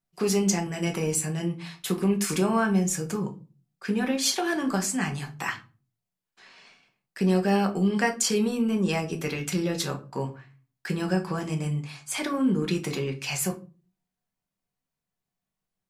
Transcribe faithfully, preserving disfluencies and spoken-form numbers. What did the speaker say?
꾸준 장난에 대해서는 조금 두려워하면서도 그녀를 싫어하는 것은 아니었다. 그녀가 온갖 재미있는 이야기들을 들려주었고 그녀가 고안해낸 새로운 놀이들을 계속